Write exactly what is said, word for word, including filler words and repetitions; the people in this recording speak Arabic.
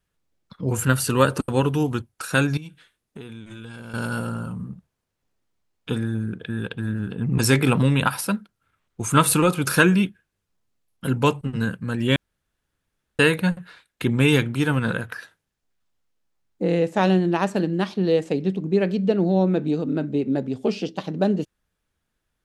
وفي نفس الوقت برضو بتخلي ال- ال- ال- ال- المزاج العمومي أحسن. وفي نفس الوقت بتخلي البطن مليان، محتاجة كمية كبيرة من الأكل. آه، فعلا العسل النحل فايدته كبيرة جدا، وهو ما بي- ما بي- ما بيخشش تحت بند